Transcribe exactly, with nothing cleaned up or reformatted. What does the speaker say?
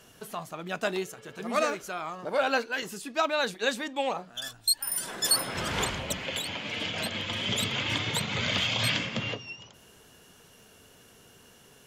Ça, ça va bien t'aller, ça. Tu vas t'amuser bah voilà. avec ça. Hein. Bah voilà, là, là c'est super bien. Là je, là, je vais être bon, là. Ah.